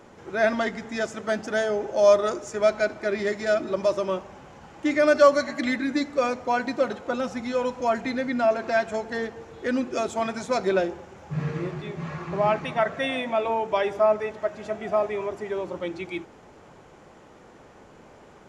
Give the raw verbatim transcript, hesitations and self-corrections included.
रहनुमाई की है, सरपंच रहे हो और सेवा कर करी है लंबा समा, की कहना चाहोगे कि लीडरी की क्वालिटी तुहाडे च पहलां सीगी और क्वालिटी ने भी नाल अटैच होकर इहनूं सोने ते सुहागे लाए? जी क्वालिटी करके ही मान लो बाईस साल के पच्चीस छब्बीस साल की उम्र से जो सरपंची की